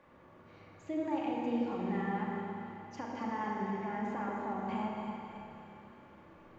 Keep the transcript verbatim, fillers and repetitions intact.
ซึ่งในไอจีของนับ ฉัตรธนันท์ ร้านซาวด์ของแพท